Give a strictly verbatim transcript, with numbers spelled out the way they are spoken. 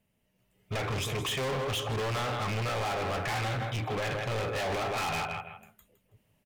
La construcció es corona amb una barbacana i coberta de teula àrab.